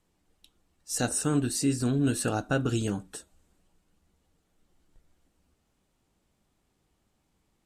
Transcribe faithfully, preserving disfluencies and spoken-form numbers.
Sa fin de saison ne sera pas brillante.